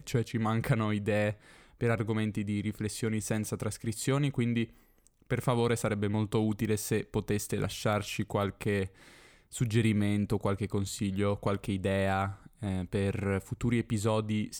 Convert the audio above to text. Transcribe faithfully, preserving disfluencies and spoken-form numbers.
cioè ci mancano idee per argomenti di riflessioni senza trascrizioni, quindi per favore sarebbe molto utile se poteste lasciarci qualche suggerimento, qualche consiglio, qualche idea eh, per futuri episodi